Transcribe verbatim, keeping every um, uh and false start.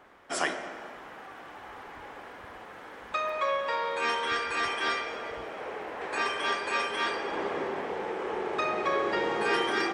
ください。